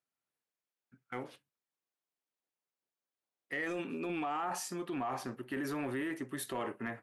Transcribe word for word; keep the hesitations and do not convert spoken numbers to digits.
Então, é no, no máximo do máximo, porque eles vão ver, tipo, o histórico, né?